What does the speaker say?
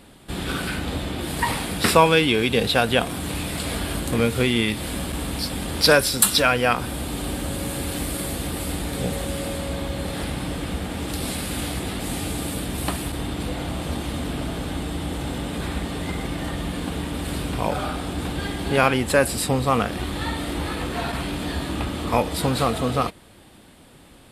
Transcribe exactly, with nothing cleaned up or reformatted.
稍微有一点下降，我们可以再次加压。好，压力再次冲上来。好，冲上，冲上。